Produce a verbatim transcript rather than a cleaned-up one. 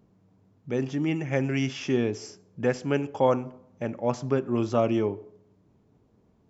Benjamin Henry Sheares Desmond Kon and Osbert Rozario